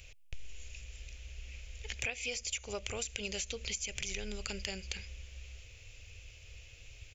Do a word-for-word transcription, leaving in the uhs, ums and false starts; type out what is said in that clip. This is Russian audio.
отправь весточку вопрос по недоступности определенного контента